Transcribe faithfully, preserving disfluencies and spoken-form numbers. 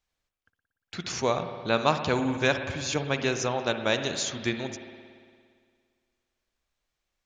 Toutefois, la marque a ouvert plusieurs magasins en Allemagne sous des noms différents.